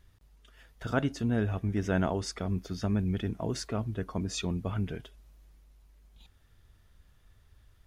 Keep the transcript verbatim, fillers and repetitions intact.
Traditionell haben wir seine Ausgaben zusammen mit den Ausgaben der Kommission behandelt.